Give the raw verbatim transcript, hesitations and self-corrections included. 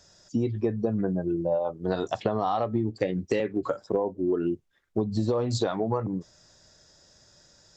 كتير جدا من ال- من الافلام العربي، وكانتاج وكاخراج وال والديزاينز عموما